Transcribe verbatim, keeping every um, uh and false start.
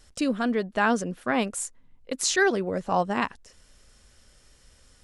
Two hundred thousand francs. It's surely worth all that.